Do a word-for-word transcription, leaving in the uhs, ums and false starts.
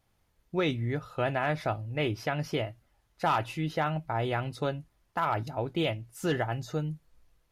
位于河南省内乡县乍曲乡白杨村大窑店自然村。